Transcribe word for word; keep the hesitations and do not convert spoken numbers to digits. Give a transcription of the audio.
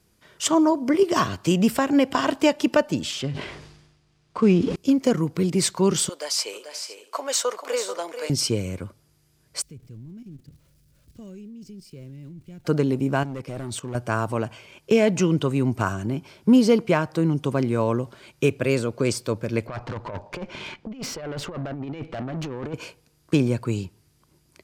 Sono obbligati di farne parte a chi patisce. Qui interruppe il discorso da sé, come sorpreso da un pensiero. Stette un momento, poi mise insieme un piatto delle vivande che erano sulla tavola e, aggiuntovi un pane, mise il piatto in un tovagliolo e, preso questo per le quattro cocche, disse alla sua bambinetta maggiore: «Piglia qui».